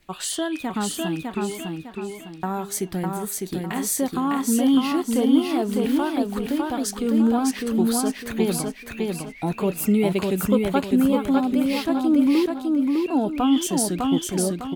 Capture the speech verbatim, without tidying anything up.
Alors, seul quarante-cinq tours. Alors, c'est un disque qui est assez rare, mais je tenais à vous le faire écouter parce que moi, je trouve ça très bon, très bon. On continue avec le groupe rock néerlandais Shocking Blue. On pense à ce groupe-là